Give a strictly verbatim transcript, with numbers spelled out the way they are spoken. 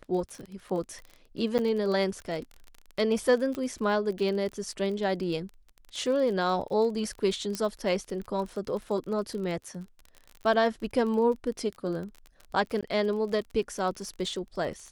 water, he thought, even in a landscape. And he suddenly smiled again at a strange idea. Surely now all these questions of taste and comfort ought not to matter. But I have become more particular, like an animal that picks out a special place.